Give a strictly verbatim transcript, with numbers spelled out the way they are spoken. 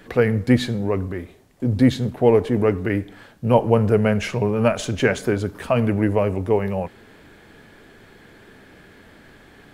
playing decent rugby, decent quality rugby, not one-dimensional, and that suggests there's a kind of revival going on.